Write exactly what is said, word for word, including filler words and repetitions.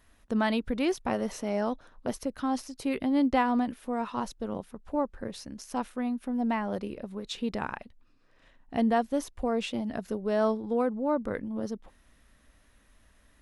The money produced by the sale was to constitute an endowment for a hospital for poor persons suffering from the malady of which he died. And of this portion of the will Lord Warburton was appointed